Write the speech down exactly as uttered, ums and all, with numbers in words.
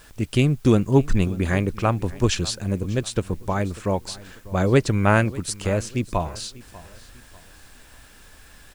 They came to an opening behind a clump of bushes and in the midst of a pile of rocks by which a man could scarcely pass.